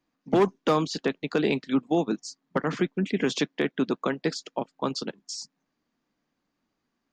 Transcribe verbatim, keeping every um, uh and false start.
Both terms technically include vowels, but are frequently restricted to the context of consonants.